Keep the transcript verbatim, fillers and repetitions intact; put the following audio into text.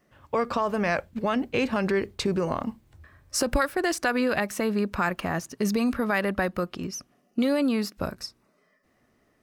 or call them at one eight hundred two belong. Support for this W X A V podcast is being provided by Bookies, new and used books.